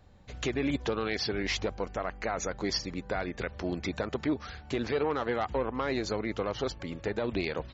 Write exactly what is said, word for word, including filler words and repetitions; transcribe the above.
Che delitto non essere riusciti a portare a casa questi vitali tre punti, tanto più che il Verona aveva ormai esaurito la sua spinta ed Audero